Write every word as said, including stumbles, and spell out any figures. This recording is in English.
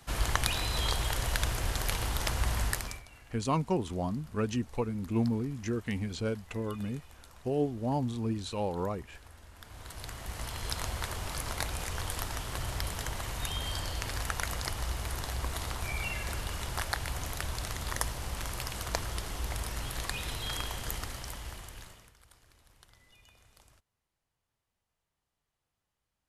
His uncle's one, Reggie put in gloomily, jerking his head toward me. Old Walmsley's all right.